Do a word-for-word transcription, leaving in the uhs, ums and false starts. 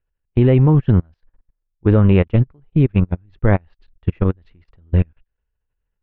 He lay motionless, with only a gentle heaving of his breast to show that he still lived.